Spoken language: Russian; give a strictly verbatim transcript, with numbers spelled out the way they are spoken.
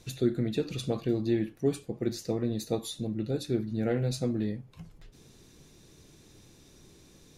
Шестой комитет рассмотрел девять просьб о предоставлении статуса наблюдателя в Генеральной Ассамблее.